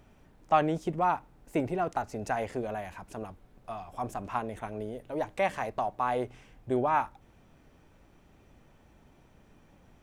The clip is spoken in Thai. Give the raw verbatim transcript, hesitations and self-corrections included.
ตอนนี้คิดว่าสิ่งที่เราตัดสินใจคืออะไรครับสำหรับความสัมพันธ์ในครั้งนี้เราอยากแก้ไขต่อไปหรือว่า